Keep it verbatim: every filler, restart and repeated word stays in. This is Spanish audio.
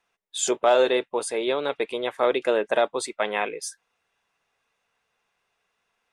Su padre poseía una pequeña fábrica de trapos y pañales.